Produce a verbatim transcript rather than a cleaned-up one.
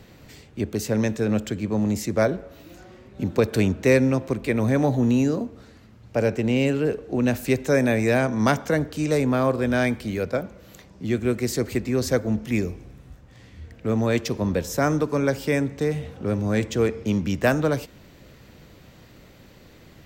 y especialmente de nuestro equipo municipal, impuestos internos, porque nos hemos unido para tener una fiesta de Navidad más tranquila y más ordenada en Quillota, y yo creo que ese objetivo se ha cumplido. Lo hemos hecho conversando con la gente, lo hemos hecho invitando a la gente.